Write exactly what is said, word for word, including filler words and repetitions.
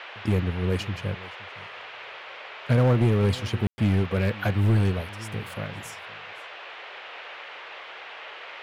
at the end of a relationship. I don't want to be in a relationship with you, but I, I'd really like to stay friends.